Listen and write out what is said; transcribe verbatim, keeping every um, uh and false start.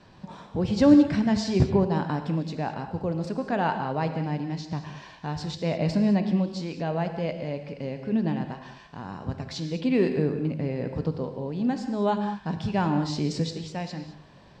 非常に悲しい不幸な気持ちが心の底から湧いてまいりました。そしてそのような気持ちが湧いてくるならば、私にできることと言いますのは、祈願をし、そして被災者に